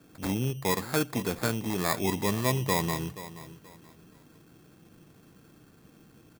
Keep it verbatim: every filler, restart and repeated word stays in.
Ini porhelpi defendi la urbon Londonon.